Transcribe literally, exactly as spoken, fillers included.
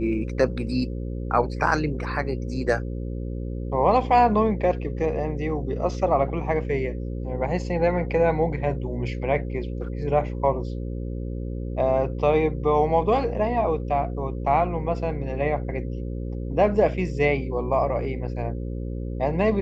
كتاب جديد او تتعلم حاجة جديدة. هو انا فعلا نومي مكركب كده الايام دي وبيأثر على كل حاجه فيا، يعني بحس اني دايما كده مجهد ومش مركز وتركيزي رايح خالص. آه طيب هو موضوع القرايه او التع... أو التعلم مثلا من القرايه والحاجات دي، ده ابدا فيه ازاي ولا اقرا ايه مثلا؟ يعني دماغي